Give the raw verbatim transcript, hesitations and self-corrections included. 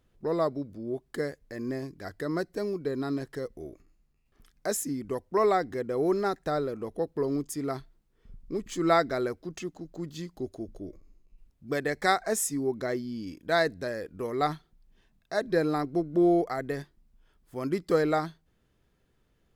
kplɔla bubuwo ke ene gake mete ŋu ɖe naneke o. Esi ɖɔkplɔla geɖewo na ta le ɖɔkpɔkplɔ ŋuti la, ŋutsu la gale kutrikuku dzi kokoko. Gbe ɖeka esi wògayi ɖade ɖɔ la, eɖe lã gbogbo aɖe. Vɔ̃ɖitɔe la